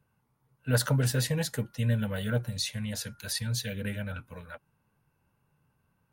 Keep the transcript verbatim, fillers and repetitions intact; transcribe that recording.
Las conversaciones que obtienen la mayor atención y aceptación se agregan al programa.